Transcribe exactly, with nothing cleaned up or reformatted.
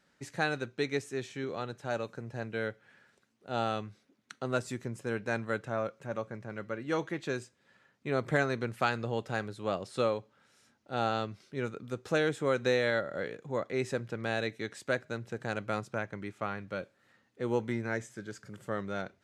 He's kind of the biggest issue on a title contender, um, unless you consider Denver a t- title contender. But Jokic has, you know, apparently been fine the whole time as well. So, um, you know, the, the players who are there, are, who are asymptomatic, you expect them to kind of bounce back and be fine. But it will be nice to just confirm that